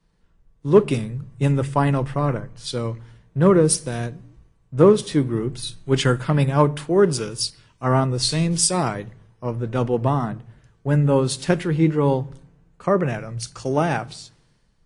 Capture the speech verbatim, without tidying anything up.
looking in the final product. So notice that those two groups, which are coming out towards us, are on the same side of the double bond. When those tetrahedral carbon atoms collapse,